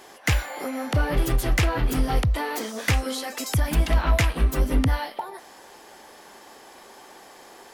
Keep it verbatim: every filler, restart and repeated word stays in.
When my body to body like that, wish I could tell you that I want you more than that.